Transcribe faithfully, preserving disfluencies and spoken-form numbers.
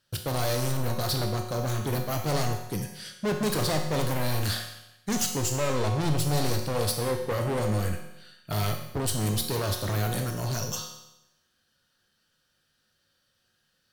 pelaaja, jokaiselle vaikka on vähän pidempään pelannutkin. Mutta Niklas Appelgren, yksi plus nolla, miinus neljätoista, joukkueen huonoin plus miinus tilasto Rajaniemen ohella.